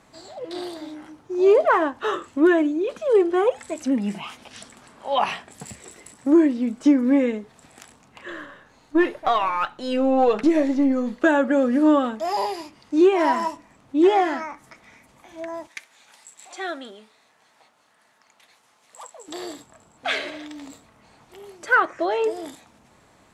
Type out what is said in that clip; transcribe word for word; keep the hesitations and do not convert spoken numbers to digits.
Yeah. What are you doing, buddy? Let's move you back. Oh. What are you doing? What? Oh, ew. Yeah, you're bad, huh? Yeah. Yeah. Tell me. Talk, boys.